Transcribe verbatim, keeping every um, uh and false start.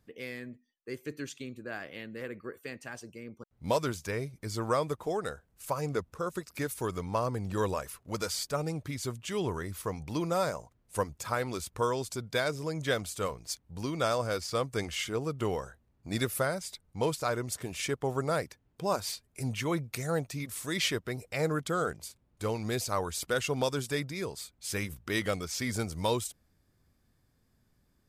and they fit their scheme to that, and they had a great, fantastic game plan. Mother's Day is around the corner. Find the perfect gift for the mom in your life with a stunning piece of jewelry from Blue Nile. From timeless pearls to dazzling gemstones, Blue Nile has something she'll adore. Need it fast? Most items can ship overnight. Plus, enjoy guaranteed free shipping and returns. Don't miss our special Mother's Day deals. Save big on the season's most